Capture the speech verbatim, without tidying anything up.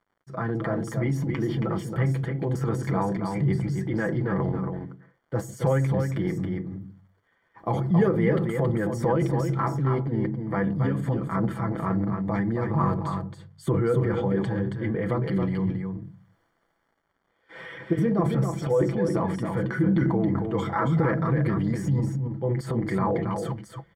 einen ganz wesentlichen Aspekt unseres Glaubenslebens in Erinnerung, das Zeugnis geben. Auch ihr werdet von mir Zeugnis ablegen, weil ihr von Anfang an bei mir wart. So hören wir heute im Evangelium. Wir sind auf das Zeugnis, auf die Verkündigung durch andere angewiesen, um zum Glauben zu kommen.